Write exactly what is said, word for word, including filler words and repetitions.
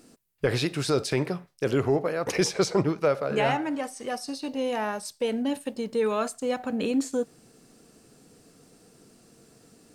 Jeg kan se, at du sidder og tænker. Ja, det håber jeg. Det ser sådan ud i hvert fald. Ja, ja. men jeg, jeg synes jo, det er spændende, fordi det er jo også det, jeg på den ene side